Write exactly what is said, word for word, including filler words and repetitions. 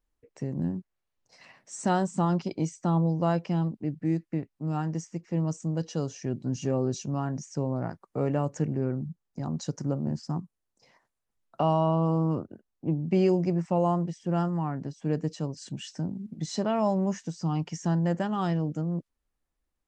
ettiğini. Sen sanki İstanbul'dayken bir büyük bir mühendislik firmasında çalışıyordun jeoloji mühendisi olarak. Öyle hatırlıyorum. Yanlış hatırlamıyorsam. Aa, bir yıl gibi falan bir süren vardı. Sürede çalışmıştın. Bir şeyler olmuştu sanki. Sen neden ayrıldın?